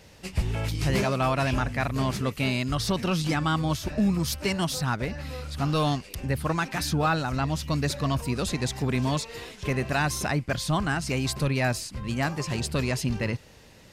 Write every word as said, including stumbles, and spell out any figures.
Ha llegado la hora de marcarnos lo que nosotros llamamos un usted no sabe. Es cuando de forma casual hablamos con desconocidos y descubrimos que detrás hay personas y hay historias brillantes, hay historias interesantes.